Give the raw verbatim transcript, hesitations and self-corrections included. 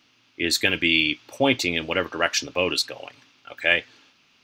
is going to be pointing in whatever direction the boat is going, okay?